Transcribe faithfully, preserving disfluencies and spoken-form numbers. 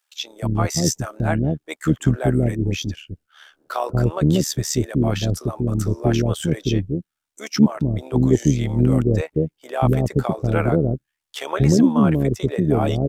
için yapay sistemler ve kültürler üretmiştir. Kalkınma kisvesiyle başlatılan batılılaşma süreci, üç Mart bin dokuz yüz yirmi dört'te hilafeti kaldırarak Kemalizm marifetiyle laikliği